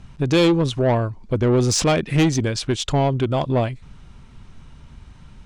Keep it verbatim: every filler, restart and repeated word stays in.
The day was warm, but there was a slight haziness which Tom did not like.